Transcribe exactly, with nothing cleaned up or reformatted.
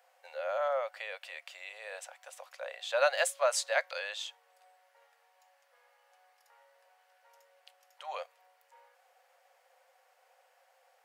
Na, okay, okay, okay. Sag das doch gleich. Ja, dann esst was. Stärkt euch. Du.